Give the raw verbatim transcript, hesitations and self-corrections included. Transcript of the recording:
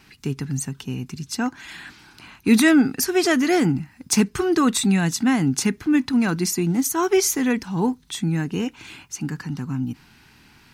빅데이터 분석해드리죠. 요즘 소비자들은 제품도 중요하지만 제품을 통해 얻을 수 있는 서비스를 더욱 중요하게 생각한다고 합니다.